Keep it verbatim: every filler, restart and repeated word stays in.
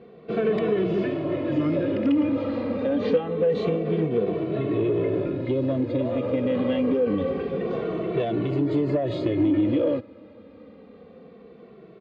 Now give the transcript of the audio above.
Talebiyle ilgili zannedildi mi? Yani şu anda şeyi bilmiyorum. Gelen tezlikleri ben görmedim. Yani bizim ceza işlerine geliyor.